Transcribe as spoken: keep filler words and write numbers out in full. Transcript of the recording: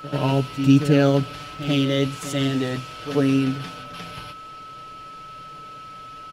They're all detailed, painted, sanded, cleaned.